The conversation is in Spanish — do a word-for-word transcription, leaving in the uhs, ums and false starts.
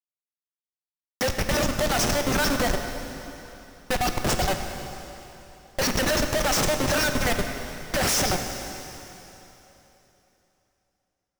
El tener un corazón grande te va a costar. El tener un corazón grande pesa.